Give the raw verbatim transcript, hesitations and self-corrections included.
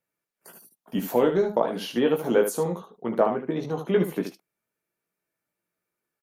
Die Folge war eine schwere Verletzung und damit bin ich noch glimpflich.